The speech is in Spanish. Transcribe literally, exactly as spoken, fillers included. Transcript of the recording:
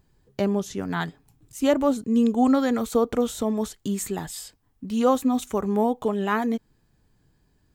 emocional. Siervos, ninguno de nosotros somos islas. Dios nos formó con la